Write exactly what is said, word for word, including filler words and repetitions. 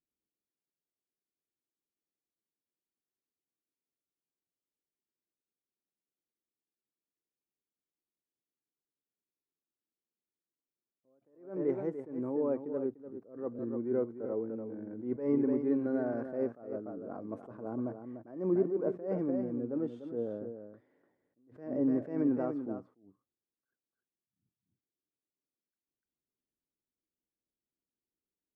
تقريبًا بيحس إن هو كده بت بتقرّب للمدير أكتر، أو إن بيبيّن للمدير إن أنا خايف على ال على المصلحة العامة، مع إن المدير بيبقى فاهم إن إن ده مش فا إن فاهم إن ده عصفور.